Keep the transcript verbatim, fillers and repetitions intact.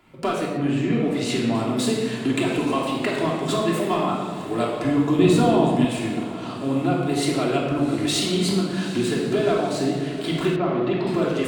Pas cette mesure, officiellement annoncée, de cartographie quatre-vingts pour cent des fonds marins. Pour la pure connaissance, bien sûr. On appréciera l'aplomb et le cynisme de cette belle avancée qui prépare le découpage des